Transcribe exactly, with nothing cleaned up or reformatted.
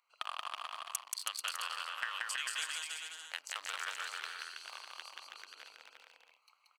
Uh, some that are fairly basic, and some that are